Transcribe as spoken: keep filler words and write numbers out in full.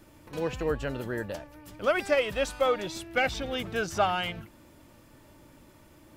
more storage under the rear deck. And let me tell you, this boat is specially designed